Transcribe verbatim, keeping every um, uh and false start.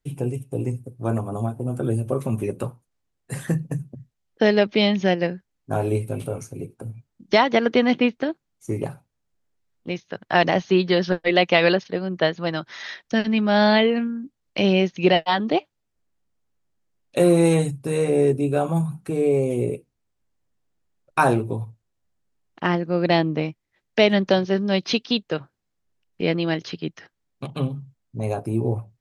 Listo, listo, listo. Bueno, menos mal que no te lo dije por completo. Solo piénsalo. No, listo, entonces, listo. ¿Ya? ¿Ya lo tienes listo? Sí, ya. Listo. Ahora sí, yo soy la que hago las preguntas. Bueno, ¿tu animal es grande? Este, digamos que algo. Algo grande. Pero entonces no es chiquito. Sí, animal chiquito. Mm, mm, negativo.